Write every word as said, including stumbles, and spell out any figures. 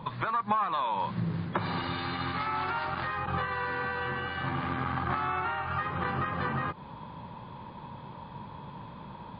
Philip Marlowe.